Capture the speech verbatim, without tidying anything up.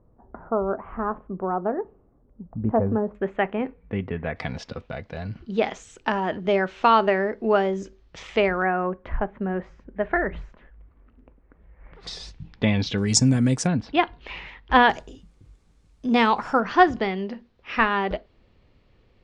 her half-brother, Tuthmose the Second. They did that kind of stuff back then. Yes. Uh, their father was Pharaoh Tuthmose the First. Stands to reason that makes sense. Yeah. Uh, now, her husband had